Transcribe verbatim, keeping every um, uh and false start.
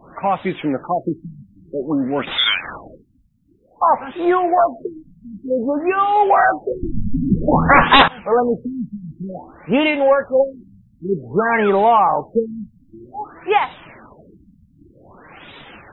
coffees from the coffee that we were. Oh, you work. You work. Well, let me tell you, you didn't work with Johnny Law, okay? Yes.